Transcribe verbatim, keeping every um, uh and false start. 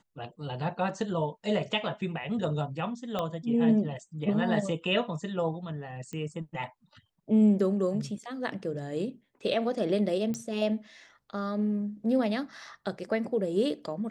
là là nó có xích lô, ấy là chắc là phiên bản gần gần giống xích lô thôi chị ha, Ừ, là dạng đúng nó là rồi. xe kéo còn xích lô của mình là xe xe đạp. Ừ, đúng Ừ. đúng chính xác dạng kiểu đấy thì em có thể lên đấy em xem. Ờm, nhưng mà nhá, ở cái quanh khu đấy ý, có một